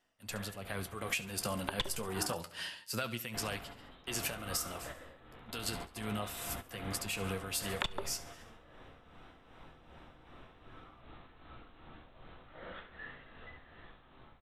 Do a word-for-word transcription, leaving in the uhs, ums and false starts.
in terms of like how his production is done and how the story is told. So that would be things like, is it feminist enough? Does it do enough things to show diversity of race?